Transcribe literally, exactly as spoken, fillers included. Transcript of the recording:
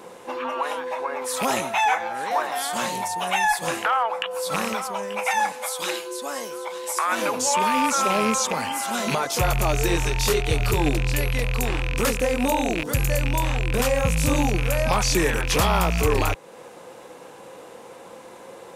Swing, swing, swing, swing, swing, swing, swing, swing, swing, swing, swing, swing. My trap house is a chicken coop. Chicken coop. Bricks they move. Bricks they move. Bells too. My shit a drive through.